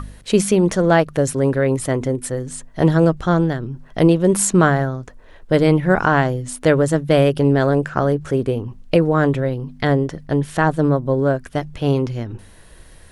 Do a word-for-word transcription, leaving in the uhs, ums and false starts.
She seemed to like those lingering sentences, and hung upon them, and even smiled, but in her eyes there was a vague and melancholy pleading, a wandering and unfathomable look that pained him.